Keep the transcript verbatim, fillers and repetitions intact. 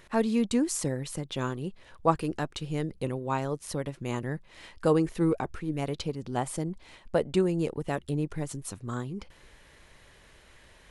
"How do you do, sir?" said Johnny, walking up to him in a wild sort of manner, going through a premeditated lesson, but doing it without any presence of mind.